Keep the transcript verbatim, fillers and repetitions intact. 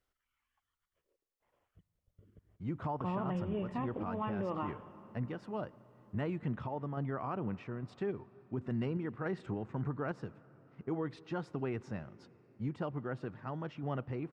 You call the shots on what's in your podcast queue. And guess what? Now you can call them on your auto insurance too, with the Name Your Price tool from Progressive. It works just the way it sounds. You tell Progressive how much you want to pay